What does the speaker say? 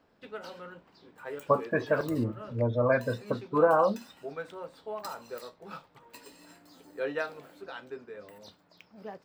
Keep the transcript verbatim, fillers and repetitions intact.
Pot fer servir les aletes pectorals 몸에서 소화가 안 돼갖고 열량 흡수가 안 된대요.